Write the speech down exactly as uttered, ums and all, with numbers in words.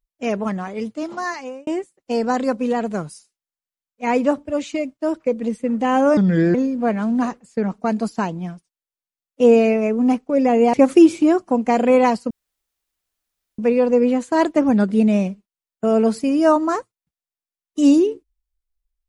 Eh, bueno, el tema es eh, Barrio Pilar dos. Hay dos proyectos que he presentado en el, bueno, unos, hace unos cuantos años. Eh, una escuela de arte y oficios con carrera superior de Bellas Artes, bueno, tiene todos los idiomas, y